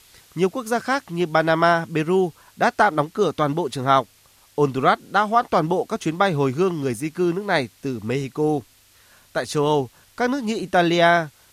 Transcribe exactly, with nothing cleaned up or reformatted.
Nhiều quốc gia khác như Panama, Peru đã tạm đóng cửa toàn bộ trường học. Honduras đã hoãn toàn bộ các chuyến bay hồi hương người di cư nước này từ Mexico. Tại châu Âu, các nước như Italia,